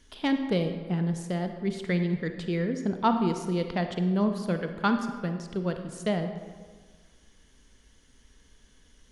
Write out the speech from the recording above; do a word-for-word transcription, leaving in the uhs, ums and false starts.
Can't they? Anna said, restraining her tears and obviously attaching no sort of consequence to what he said.